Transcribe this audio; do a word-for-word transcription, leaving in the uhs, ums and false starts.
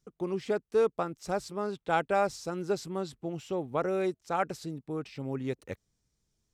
کنۄہ شیتھ تہٕ پنژہَس منٛز ٹاٹا سنزس منٛز پۄنٛسو ورٲے ژاٹہٕ سٕنٛدۍ پٲٹھۍ شمولیت۔